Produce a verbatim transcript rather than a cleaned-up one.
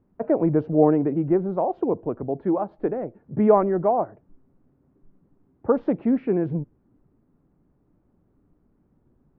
Secondly, this warning that he gives is also applicable to us today. Be on your guard. Persecution is